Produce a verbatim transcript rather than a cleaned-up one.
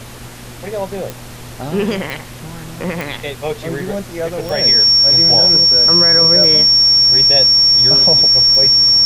What are y'all doing? Oh. Hey, folks, you oh, read you went the other way. Right here. I didn't notice that. I'm right over here. Read that. Your oh. places.